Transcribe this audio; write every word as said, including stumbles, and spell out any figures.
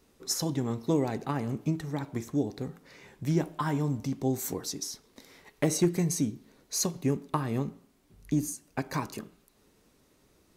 Sodium and chloride ion interact with water via ion dipole forces. As you can see, sodium ion is a cation.